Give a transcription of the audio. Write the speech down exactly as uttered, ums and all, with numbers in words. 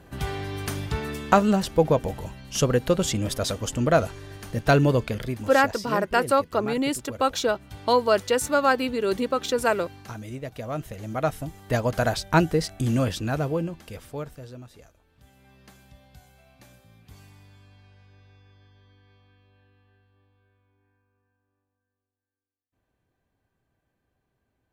Hazlas poco a poco, sobre todo si no estás acostumbrada, de tal modo que el ritmo sea भारताचो communist पक्ष हो वर्चस्ववादी विरोधी पक्ष जालो. A medida que avance el embarazo, te agotarás antes y no es nada bueno que fuerces demasiado.